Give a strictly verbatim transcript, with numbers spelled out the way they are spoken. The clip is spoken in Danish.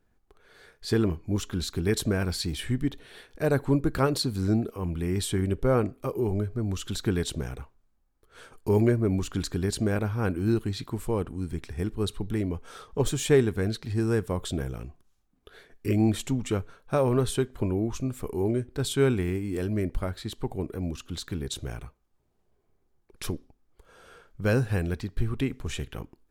Selvom muskel-skeletsmerter ses hyppigt, er der kun begrænset viden om lægesøgende børn og unge med muskel-skeletsmerter. Unge med muskel-skeletsmerter har en øget risiko for at udvikle helbredsproblemer og sociale vanskeligheder i voksenalderen. Ingen studier har undersøgt prognosen for unge, der søger læge i almen praksis på grund af muskel-skeletsmerter. to. Hvad handler dit Ph.D.-projekt om?